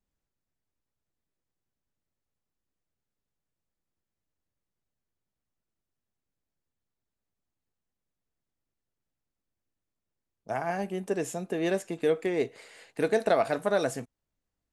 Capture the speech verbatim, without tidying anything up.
Ah, qué interesante. Vieras que creo que creo que el trabajar para las